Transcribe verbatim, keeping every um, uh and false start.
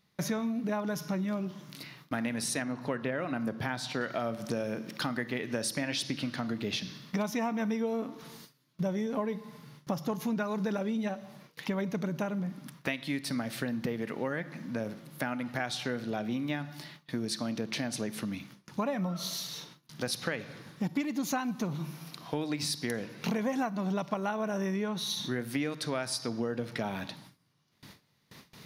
de habla español. My name is Samuel Cordero, and I'm the pastor of the, congrega- the Spanish-speaking congregation. Gracias a mi amigo David Oric, pastor fundador de La Viña, que va a interpretarme. Thank you to my friend David Oric, the founding pastor of La Viña, who is going to translate for me. Oremos. Let's pray. Espíritu Santo, Holy Spirit, revélanos la palabra de Dios. Reveal to us the word of God.